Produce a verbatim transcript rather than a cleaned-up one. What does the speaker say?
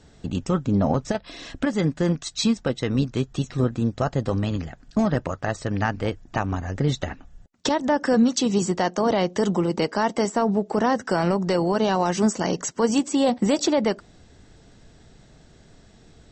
editor din nou țări, prezentând cincisprezece mii de titluri din toate domeniile. Un reportaj semnat de Tamara Grejdeanu. Chiar dacă micii vizitatori ai târgului de carte s-au bucurat că în loc de ore au ajuns la expoziție, zecile de